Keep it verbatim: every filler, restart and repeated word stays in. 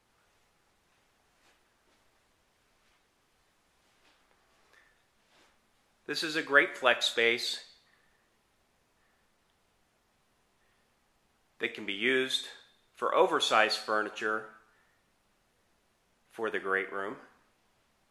This is a great flex space that can be used for oversized furniture for the great room.